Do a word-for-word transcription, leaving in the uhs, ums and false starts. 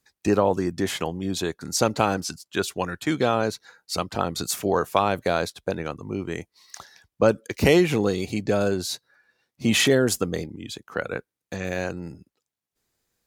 did all the additional music. And sometimes it's just one or two guys. Sometimes it's four or five guys, depending on the movie. But occasionally he does, he shares the main music credit. And